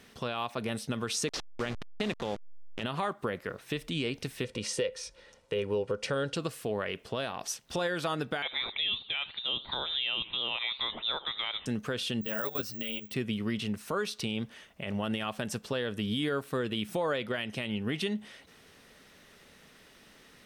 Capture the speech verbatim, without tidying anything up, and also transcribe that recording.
playoff against number six ranked Pinnacle in a heartbreaker, fifty-eight to fifty-six. They will return to the four A playoffs. Players on the back. And Christian Darrow was named to the region first team and won the Offensive Player of the Year for the four A Grand Canyon region.